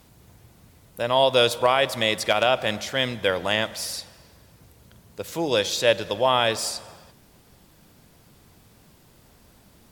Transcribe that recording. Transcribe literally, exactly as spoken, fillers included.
Then all those bridesmaids got up and trimmed their lamps. The foolish said to the wise,